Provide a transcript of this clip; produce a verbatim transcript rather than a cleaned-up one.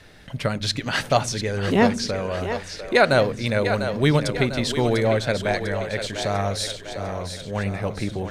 I'm trying to just get my thoughts together real yeah. quick. So, uh, yeah. yeah, no, you know, when we went to P T school, we always had a background on exercise, uh, wanting to help people